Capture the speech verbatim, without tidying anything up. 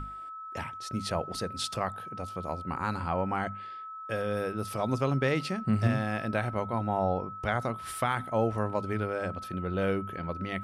ja, het is niet zo ontzettend strak dat we het altijd maar aanhouden, maar uh, dat verandert wel een beetje. Mm-hmm. Uh, en daar hebben we ook allemaal, praten ook vaak over, wat willen we, wat vinden we leuk en wat merken